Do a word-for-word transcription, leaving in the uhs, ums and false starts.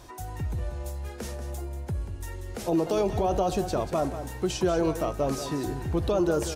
我们都用刮刀去搅拌，不需要用打蛋器，不断的